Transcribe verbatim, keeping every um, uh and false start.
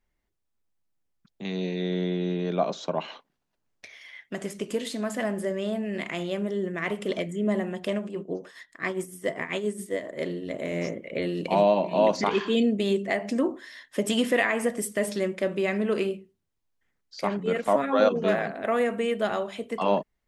إيه لا الصراحة. ما تفتكرش مثلا زمان ايام المعارك القديمة لما كانوا بيبقوا عايز عايز ال ال ال- اه اه صح. الفرقتين بيتقاتلوا، فتيجي فرقة عايزة تستسلم، كان بيعملوا ايه؟ كان صح بيرفعوا الراية بيرفعوا البيضاء. راية بيضة او حتة اه ورق.